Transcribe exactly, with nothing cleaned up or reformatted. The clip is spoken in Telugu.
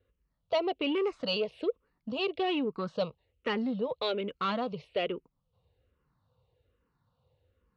తమ పిల్లల శ్రేయస్సు, దీర్ఘాయువు కోసం తల్లులు ఆమెను ఆరాధిస్తారు.